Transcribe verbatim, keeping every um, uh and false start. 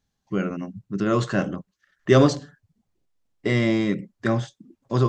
acuerdo, ¿no? Me toca buscarlo. Digamos, eh, digamos, o sea,